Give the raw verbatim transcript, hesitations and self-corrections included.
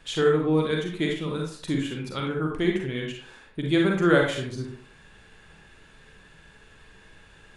charitable and educational institutions under her patronage had given directions